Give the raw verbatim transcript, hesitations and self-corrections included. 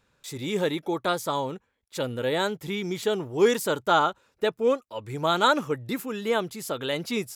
श्रीहरीकोटासावन Chandrayaan three mission वयर सरता तें पळोवन अभिमानान हड्डीं फुल्लीं आमचीं सगल्यांचींच.